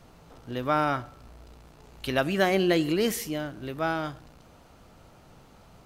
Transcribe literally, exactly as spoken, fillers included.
le va, que la vida en la iglesia le va